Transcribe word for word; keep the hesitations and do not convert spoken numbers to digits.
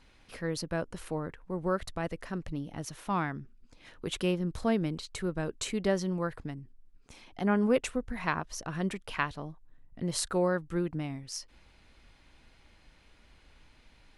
acres about the fort were worked by the company as a farm, which gave employment to about two dozen workmen, and on which were perhaps a hundred cattle and a score of brood mares.